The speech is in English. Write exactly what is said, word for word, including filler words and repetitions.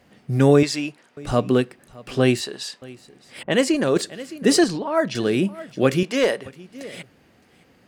noisy public places. And as he notes, this is largely what he did.